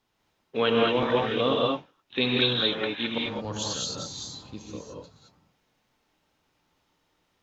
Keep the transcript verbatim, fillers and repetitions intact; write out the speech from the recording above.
When you are in love, things like give you more sense, he thought.